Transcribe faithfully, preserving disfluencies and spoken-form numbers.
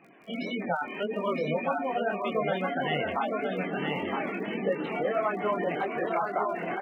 厳しいかというところでよんばんとなりましたね。はい、わかりましたね。これは非常に入ってしまった。